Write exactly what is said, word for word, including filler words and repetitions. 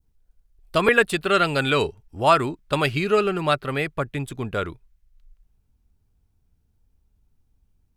తమిళ చిత్రరంగంలో వారు తమ హీరోలను మాత్రమే పట్టించుకుంటారు.